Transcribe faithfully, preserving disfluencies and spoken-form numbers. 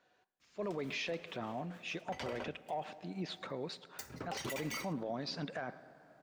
Following shakedown, she operated off the East Coast, escorting convoys and aircraft.